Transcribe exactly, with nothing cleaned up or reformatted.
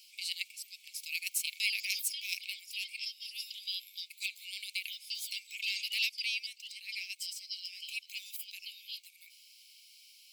Bisogna che scopra sto ragazzino e i ragazzi parlano tra di loro e qualcuno lo dirà. Stanno parlando della prima tra i ragazzi, anche i prof però devono